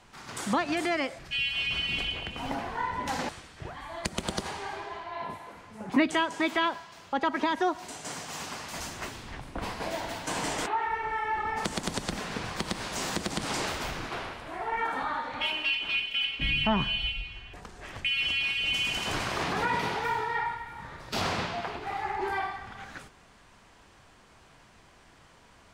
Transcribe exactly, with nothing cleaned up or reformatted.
But you did it. Snakes out, snakes out. Watch out for Castle. Ah.